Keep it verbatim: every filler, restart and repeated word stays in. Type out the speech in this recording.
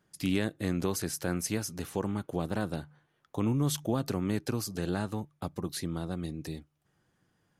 Consistía en dos estancias de forma cuadrada, con unos cuatro metros de lado aproximadamente.